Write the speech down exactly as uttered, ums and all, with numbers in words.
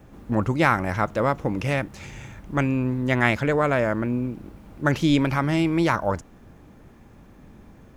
หมดทุกอย่างเลยครับแต่ว่าผมแค่มันยังไงเขาเรียกว่าอะไรอ่ะมันบางทีมันทำให้ไม่อยากออก